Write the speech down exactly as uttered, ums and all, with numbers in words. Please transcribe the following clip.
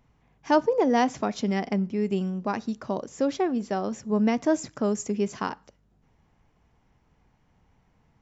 helping the less fortunate and building what he called social reserves were matters close to his heart